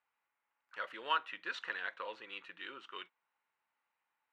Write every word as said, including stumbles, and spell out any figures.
Now, if you want to disconnect, all you need to do is go